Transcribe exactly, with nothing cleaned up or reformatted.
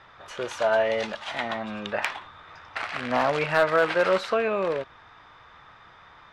to the side, and now we have our little soil.